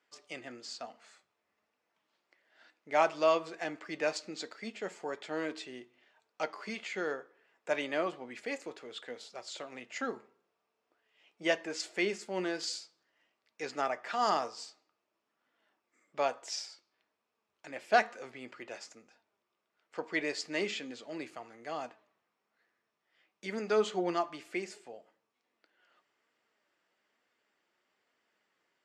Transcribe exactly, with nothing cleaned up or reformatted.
in himself. God loves and predestines a creature for eternity, a creature that he knows will be faithful to his curse. That's certainly true. Yet this faithfulness is not a cause, but an effect of being predestined. For predestination is only found in God. Even those who will not be faithful